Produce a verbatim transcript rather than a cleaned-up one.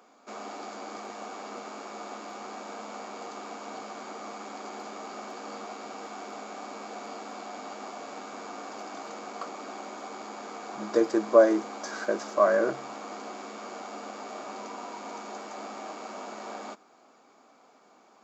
Detected by Threadfire.